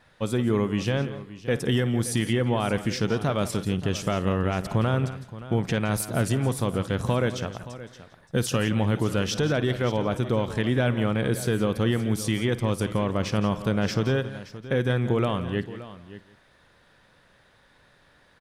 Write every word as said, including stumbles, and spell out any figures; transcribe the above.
جایزه یوروویژن قطعه موسیقی معرفی شده توسط این کشور را رد کنند، ممکن است از این مسابقه خارج شود. اسرائیل ماه گذشته در یک رقابت داخلی در میان استعدادهای موسیقی تازه‌کار و شناخته نشده، ادن گولان، یک